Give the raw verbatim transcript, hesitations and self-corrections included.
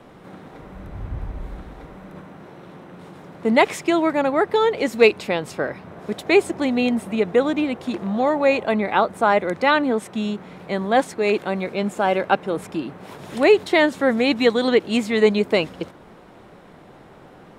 The next skill we're going to work on is weight transfer, which basically means the ability to keep more weight on your outside or downhill ski and less weight on your inside or uphill ski. Weight transfer may be a little bit easier than you think. It